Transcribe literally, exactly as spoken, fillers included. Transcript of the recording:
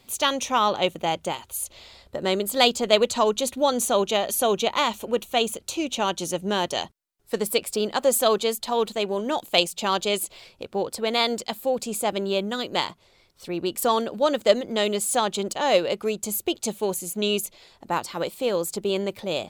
stand trial over their deaths. But moments later they were told just one soldier, Soldier F, would face two charges of murder. For the sixteen other soldiers told they will not face charges, it brought to an end a forty-seven-year nightmare. Three weeks on, one of them, known as Sergeant O, agreed to speak to Forces News about how it feels to be in the clear.